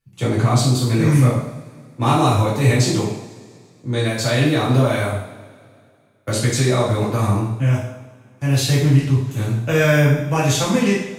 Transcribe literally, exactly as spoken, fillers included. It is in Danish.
Johnny Carson, som jeg nævnte mm. før. Meget, meget højt. Det er hans idol. Men altså alle de andre er respekterer og beundrer ham. Ja, han er sæt med vildt. Ja. Øh, var det så med lidt